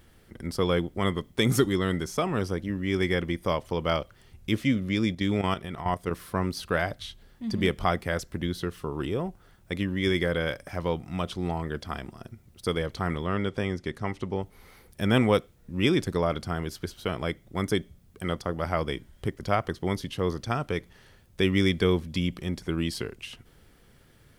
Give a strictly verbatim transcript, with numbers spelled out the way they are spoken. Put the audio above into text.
And so like one of the things that we learned this summer is like you really got to be thoughtful about if you really do want an author from scratch mm-hmm. to be a podcast producer for real, like you really got to have a much longer timeline. So they have time to learn the things, get comfortable. And then what really took a lot of time is like once they, and I'll talk about how they pick the topics, but once you chose a topic, they really dove deep into the research.